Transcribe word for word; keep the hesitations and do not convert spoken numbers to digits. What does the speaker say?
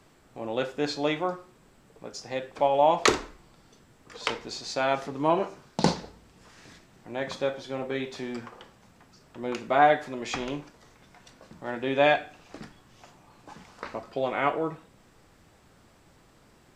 I want to lift this lever, lets the head fall off. Set this aside for the moment. Our next step is going to be to remove the bag from the machine. We're going to do that by pulling outward